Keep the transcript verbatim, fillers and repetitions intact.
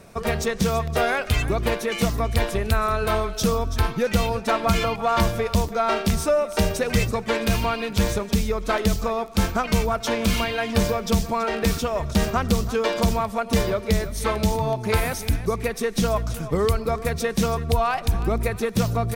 Go catch it up, girl. Go catch it up, go catch it now, love choke. You don't have a lover for hug and kiss up. Say wake up in the morning, drink some tea out of your cup, and go a three mile and you go jump on the truck. And don't you come off until you get some walk, yes. Go catch it truck, run, go catch it up, boy. Go catch it up, go catch